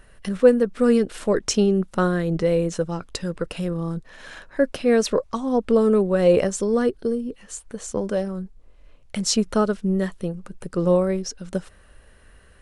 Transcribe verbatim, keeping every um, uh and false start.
And when the brilliant fourteen fine days of October came on, her cares were all blown away as lightly as thistledown, and she thought of nothing but the glories of the